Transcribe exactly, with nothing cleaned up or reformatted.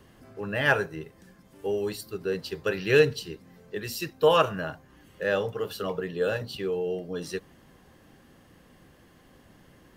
o nerd ou o estudante brilhante, ele se torna é, um profissional brilhante ou um executivo.